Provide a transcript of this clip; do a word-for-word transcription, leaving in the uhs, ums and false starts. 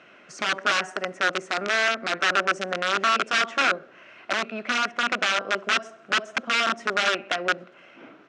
smoke lasted until December. My brother was in the Navy. It's all true. And you, you kind of think about, like, what's what's the poem to write that would